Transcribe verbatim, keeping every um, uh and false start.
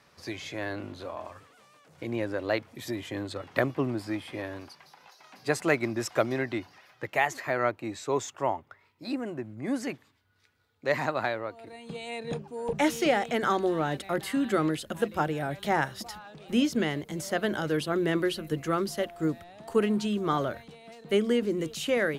musicians or any other light musicians or temple musicians. Just like in this community, the caste hierarchy is so strong. Even the music, they have a hierarchy. Esaya and Amalraj are two drummers of the Pariyar caste. These men and seven others are members of the drum set group Kuranji Malar. They live in the Cherry